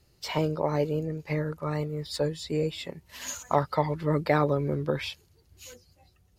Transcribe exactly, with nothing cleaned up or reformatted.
Hang Gliding and Paragliding Association are called Rogallo members.